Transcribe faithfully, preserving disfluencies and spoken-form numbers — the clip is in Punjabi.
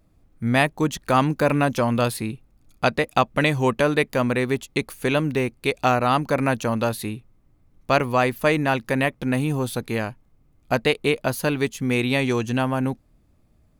ਮੈਂ ਕੁੱਝ ਕੰਮ ਕਰਨਾ ਚਾਹੁੰਦਾ ਸੀ ਅਤੇ ਆਪਣੇ ਹੋਟਲ ਦੇ ਕਮਰੇ ਵਿੱਚ ਇੱਕ ਫ਼ਿਲਮ ਦੇਖ ਕੇ ਆਰਾਮ ਕਰਨਾ ਚਾਹੁੰਦਾ ਸੀ, ਪਰ ਵਾਈ-ਫਾਈ ਨਾਲ ਕਨੈਕਟ ਨਹੀਂ ਹੋ ਸਕਿਆ, ਅਤੇ ਇਹ ਅਸਲ ਵਿੱਚ ਮੇਰੀਆਂ ਯੋਜਨਾਵਾਂ ਨੂੰ